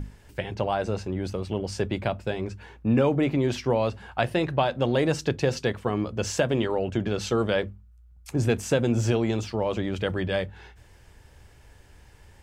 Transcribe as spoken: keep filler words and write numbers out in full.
fantalize us and use those little sippy cup things. Nobody can use straws. I think by the latest statistic from the seven-year-old who did a survey is that seven zillion straws are used every day.